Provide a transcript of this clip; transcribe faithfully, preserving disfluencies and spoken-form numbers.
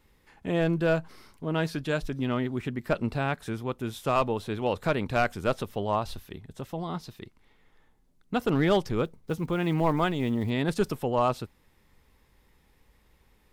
And uh, when I suggested, you know, we should be cutting taxes, what does Szabo say? Well, cutting taxes, that's a philosophy. It's a philosophy. Nothing real to it. Doesn't put any more money in your hand. It's just a philosophy.